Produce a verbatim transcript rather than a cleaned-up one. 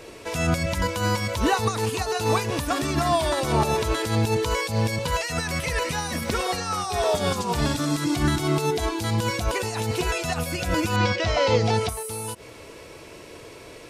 La magia del buen sonido. Emergirca Estudio. Creatividad sin límites.